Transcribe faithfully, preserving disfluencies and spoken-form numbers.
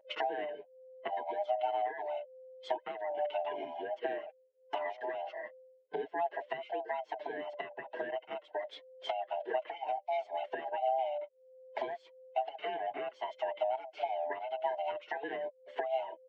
trying, and then once you get it early, so everyone can get it on time. There's Grainger. We've run professional grade supplies backed by product experts, so you can quickly and easily find what you need. Plus, you can count on access to a committed team ready to go the extra mile for you.